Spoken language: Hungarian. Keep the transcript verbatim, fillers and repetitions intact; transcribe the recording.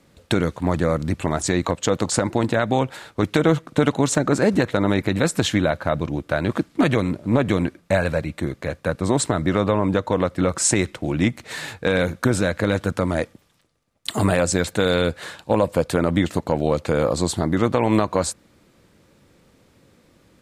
török-magyar diplomáciai kapcsolatok szempontjából, hogy Török, Törökország az egyetlen, amelyik egy vesztes világháború után, ők nagyon, nagyon elverik őket. Tehát az Oszmán Birodalom gyakorlatilag széthullik, Közel-Keletet, amely amely azért ö, alapvetően a birtoka volt az Oszmán Birodalomnak, azt